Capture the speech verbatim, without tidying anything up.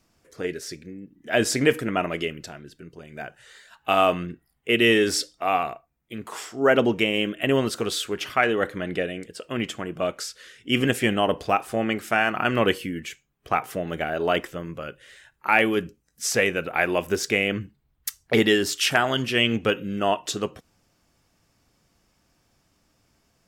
played a, sig- a significant amount of my gaming time has been playing that. Um, it is uh incredible game. Anyone that's got a Switch, highly recommend getting. It's only twenty bucks. Even if you're not a platforming fan, I'm not a huge platformer guy. I like them, but I would say that I love this game. It is challenging, but not to the point